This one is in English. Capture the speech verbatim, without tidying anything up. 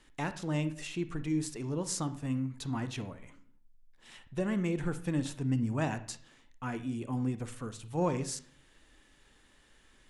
At length she produced a little something to my joy. Then I made her finish the minuet, that is only the first voice,